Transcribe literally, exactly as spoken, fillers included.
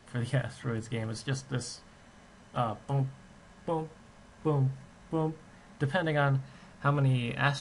for the Asteroids game. It's just this uh, boom, boom, boom, boom, depending on how many asteroids